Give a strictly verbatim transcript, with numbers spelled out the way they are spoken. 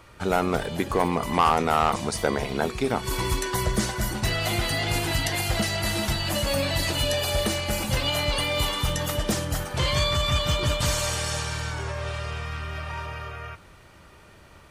أهلا بكم معنا مستمعينا الكرام.